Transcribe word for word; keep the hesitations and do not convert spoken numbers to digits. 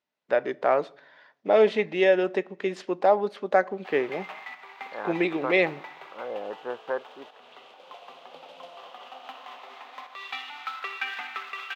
e tal. Mas hoje em dia eu não tenho com quem disputar, eu vou disputar com quem, né? É, comigo prefere... mesmo? É, prefere que...